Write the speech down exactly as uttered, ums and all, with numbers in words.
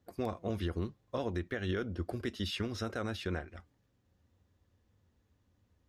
mois environ hors des périodes de compétitions internationales.